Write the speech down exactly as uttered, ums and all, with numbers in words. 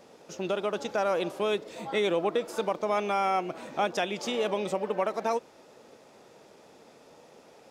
सुंदरगढ़ अच्छी तार इनफ्लो ये रोबोटिक्स बर्तमान चली सबुठ बड़ कथा